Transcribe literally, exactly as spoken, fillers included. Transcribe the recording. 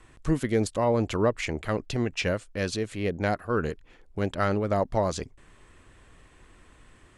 Proof against all interruption, Count Timochev, as if he had not heard it, went on without pausing.